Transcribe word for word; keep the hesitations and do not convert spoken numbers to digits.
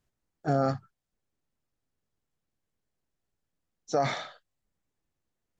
اه. صح.